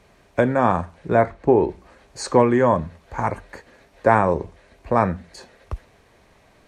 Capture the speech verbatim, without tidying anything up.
Yna, Lerpwl, ysgolion, parc, dal, plant.